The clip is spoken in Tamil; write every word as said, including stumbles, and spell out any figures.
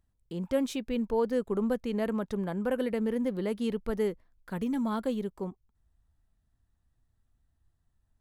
இன்டர்ன்ஷிப்பின் போது குடும்பத்தினர் மற்றும் நண்பர்களிடமிருந்து விலகி இருப்பது கடினமாக இருக்கும்.